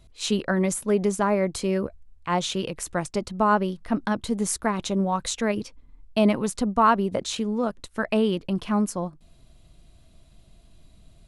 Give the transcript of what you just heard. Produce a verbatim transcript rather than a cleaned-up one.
She earnestly desired to, as she expressed it to Bobby, come up to the scratch and walk straight, and it was to Bobby that she looked for aid and counsel.